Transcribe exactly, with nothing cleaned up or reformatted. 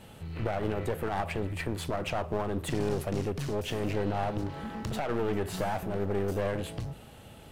about, you know, different options between the Smart Shop one and two, if I needed a tool change or not, and just had a really good staff, and everybody was there just